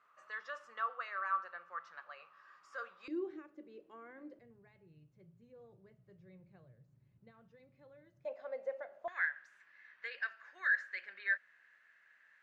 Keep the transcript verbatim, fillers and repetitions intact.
There's just no way around it, unfortunately. So you have to be armed and ready to deal with the dream killers. Now, dream killers can come in different forms. They, of course, they can be your